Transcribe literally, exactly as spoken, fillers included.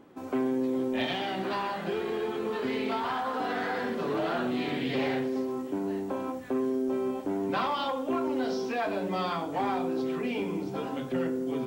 And I do believe I'll learn to love you yet. Now I wouldn't have said in my wildest dreams that McCurk was